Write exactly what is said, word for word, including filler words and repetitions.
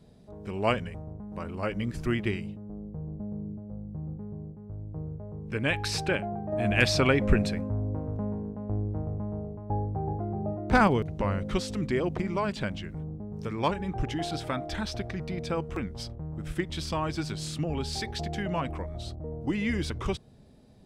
The Lightning by Lightning three D. The next step in S L A printing. Powered by a custom D L P light engine, the Lightning produces fantastically detailed prints with feature sizes as small as sixty-two microns. We use a custom